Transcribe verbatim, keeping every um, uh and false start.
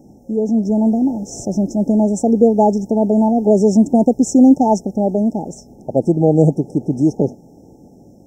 E hoje em dia não dá mais. A gente não tem mais essa liberdade de tomar banho na lagoa. Às vezes a gente tem até piscina em casa para tomar banho em casa. A partir do momento que tu diz para